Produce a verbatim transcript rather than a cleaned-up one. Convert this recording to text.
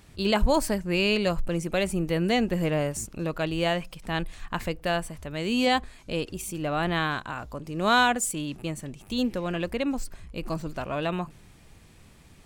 y las voces de los principales intendentes de las localidades que están afectadas a esta medida, eh, y si la van a, a continuar, si piensan distinto. Bueno, lo queremos eh, consultar, lo hablamos